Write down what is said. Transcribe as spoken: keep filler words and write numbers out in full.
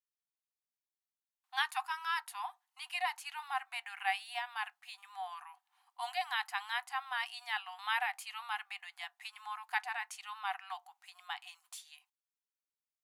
Ng'ato ka ng'ato nigi ratiro mar bedo raia mar piny moro. Onge ng'ata ng'ata ma inyalo ma ratiro mar bedo japiny moro kata ratiro mar loko piny ma entie.